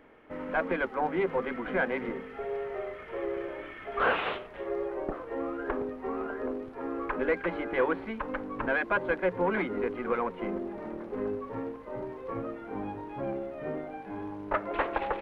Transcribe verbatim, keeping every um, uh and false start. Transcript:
Tapez le plombier pour déboucher un évier. L'électricité aussi n'avait pas de secret pour lui, disait-il volontiers.